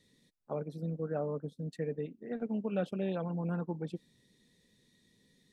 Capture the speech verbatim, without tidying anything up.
আবার কিছুদিন করি, আবার কিছুদিন ছেড়ে দেই। এরকম করলে আসলে আমার মনে হয় না খুব বেশি